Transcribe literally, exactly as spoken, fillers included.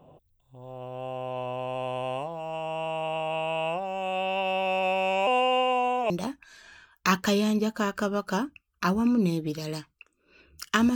Akayanja ka Kabaka awamu n'ebirala.